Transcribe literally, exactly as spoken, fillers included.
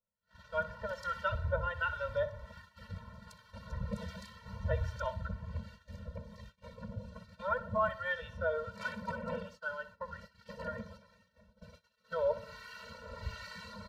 So I'm just going to sort of duck behind that a little bit. Take stock. I'm fine really, so I'm fine really, so I'd probably keep going north.